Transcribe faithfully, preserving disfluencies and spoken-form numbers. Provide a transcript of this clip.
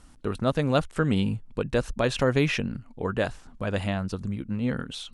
There was nothing left for me but death by starvation or death by the hands of the mutineers.